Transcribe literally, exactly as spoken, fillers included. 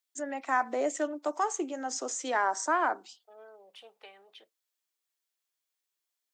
na minha cabeça, eu não tô conseguindo associar, sabe? Hum, te entendo, te